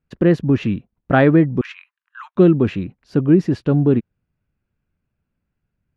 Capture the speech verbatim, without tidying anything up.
Express बशी, private बशी, local बशी, सगळी सिस्टम बरी.